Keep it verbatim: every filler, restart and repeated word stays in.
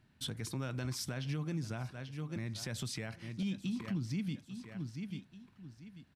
a questão da, da necessidade de organizar, de, organizar, né, de se associar. De e, se associar inclusive, se associar. inclusive, inclusive,